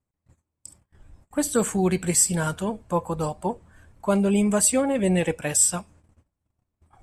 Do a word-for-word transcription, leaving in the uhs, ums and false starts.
Questo fu ripristinato, poco dopo, quando l'invasione venne repressa.